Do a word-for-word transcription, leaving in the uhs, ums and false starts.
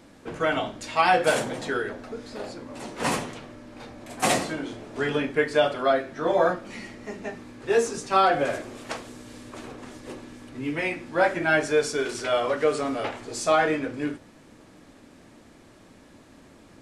Print on Tyvek material. As soon as Raylene picks out the right drawer, this is Tyvek. And you may recognize this as uh, what goes on the, the siding of new.